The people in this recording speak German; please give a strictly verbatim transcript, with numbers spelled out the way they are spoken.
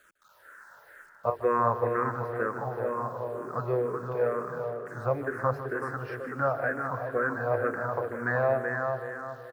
Aber Ronaldo ist der Woche, also der zusammengefasst bessere Spieler, einfach weil er halt einfach mehr